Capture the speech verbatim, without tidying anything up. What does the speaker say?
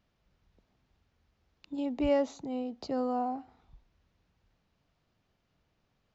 небесные тела